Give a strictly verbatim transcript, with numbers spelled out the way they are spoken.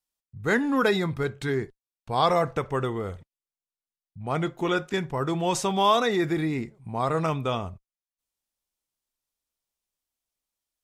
வெண்ணுடையும் பெற்று பாராட்டப்படுவர். மனுக்குலத்தின் படுமோசமான எதிரி மரணம்தான்.